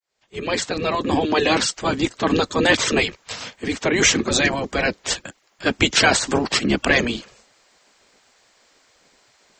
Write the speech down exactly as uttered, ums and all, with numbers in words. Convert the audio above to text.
І майстер народного малярства Віктор Наконечний. Віктор Ющенко заявив перед, під час вручення премій.